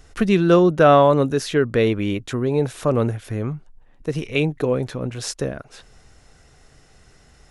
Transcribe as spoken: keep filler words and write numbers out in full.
pretty low down on this here baby to ring in fun on him that he ain't going to understand.